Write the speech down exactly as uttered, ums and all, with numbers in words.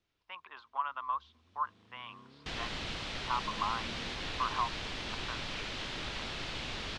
I think is one of the most important things that is top of mind for health associations.